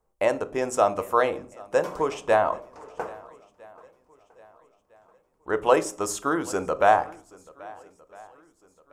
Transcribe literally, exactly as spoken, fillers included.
and the pins on the frame, then push down. Replace the screws in the back.